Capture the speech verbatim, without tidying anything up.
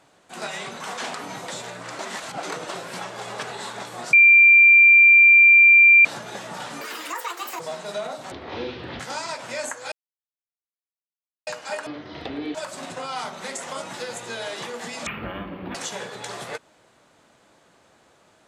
Warte da. Prag, yes. I, I know what's in Prague. Next month is the European Championship.